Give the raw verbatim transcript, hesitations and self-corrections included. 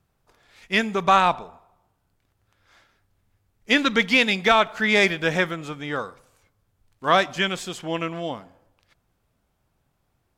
in the Bible. In the beginning, God created the heavens and the earth. Right? Genesis one and one.